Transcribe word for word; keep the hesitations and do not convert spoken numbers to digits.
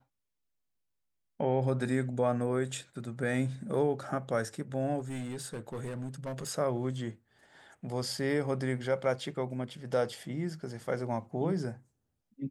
Ô, Rodrigo, boa noite, tudo bem? Ô, rapaz, que bom ouvir isso. é, Correr é muito bom para a saúde. Você, Rodrigo, já pratica alguma atividade física? Você faz alguma coisa?